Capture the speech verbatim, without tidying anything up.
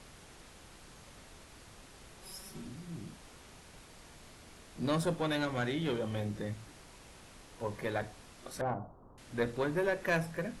No se pone en amarillo, obviamente, porque la, o sea, después de la cáscara